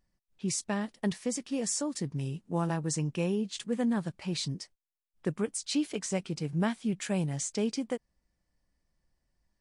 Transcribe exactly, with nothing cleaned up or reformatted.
He spat and physically assaulted me while I was engaged with another patient. The Brits' chief executive Matthew Traynor stated that